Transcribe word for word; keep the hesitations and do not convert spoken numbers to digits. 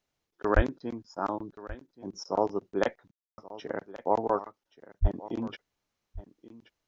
Granting sound and saw the black chair forward an inch and inch.